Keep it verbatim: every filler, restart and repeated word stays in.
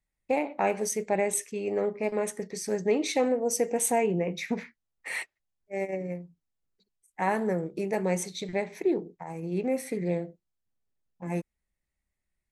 Quer? Aí você parece que não quer mais que as pessoas nem chamem você para sair, né? Tipo, é, ah, não, ainda mais se tiver frio. Aí, minha filha.